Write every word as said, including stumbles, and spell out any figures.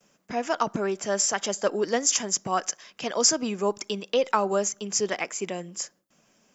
Private operators such as the Woodlands Transport can also be roped in eight hours into the accident